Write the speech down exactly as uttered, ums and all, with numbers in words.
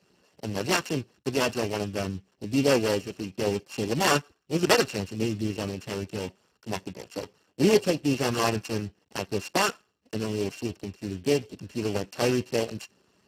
and Lamar Jackson, but the odds are one of them will be there, whereas if we go with, say, Lamar, there's a better chance that maybe Bijan and Tyreek Hill come off the board. So we will take Bijan Robinson at this spot, and then we will see if the computer did. The computer went Tyreek Hill